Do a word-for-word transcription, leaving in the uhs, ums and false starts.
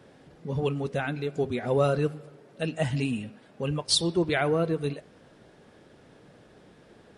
وهو المتعلق بعوارض الأهلية. والمقصود بعوارض الأهلية